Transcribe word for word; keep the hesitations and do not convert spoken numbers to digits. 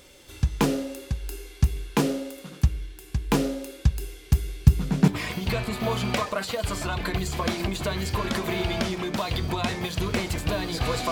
Никак не сможем попрощаться с рамками своих мечтаний. Сколько времени мы погибаем между этих зданий. Сквозь